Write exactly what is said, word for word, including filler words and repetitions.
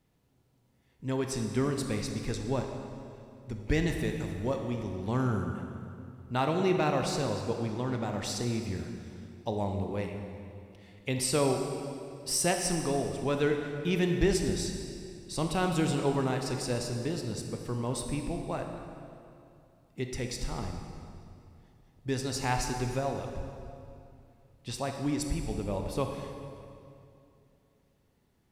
No, it's endurance-based because what? The benefit of what we learn, not only about ourselves, but we learn about our Savior along the way. And so set some goals, whether even business. Sometimes there's an overnight success in business, but for most people, what? It takes time. Business has to develop, just like we as people develop. So